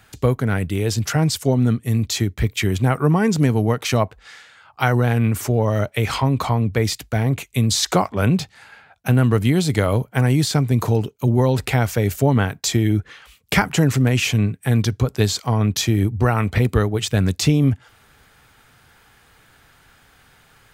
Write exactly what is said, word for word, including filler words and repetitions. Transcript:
spoken ideas and transform them into pictures. Now, it reminds me of a workshop I ran for a Hong Kong-based bank in Scotland a number of years ago, and I used something called a World Cafe format to capture information and to put this onto brown paper, which then the team